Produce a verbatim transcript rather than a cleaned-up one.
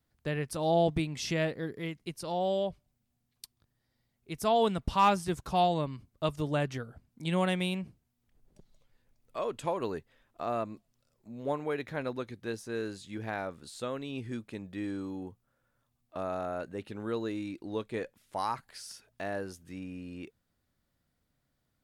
that it's all being shed, or it, it's all, it's all in the positive column of the ledger. You know what I mean? Oh, totally. Um, one way to kind of look at this is you have Sony who can do, uh, they can really look at Fox as the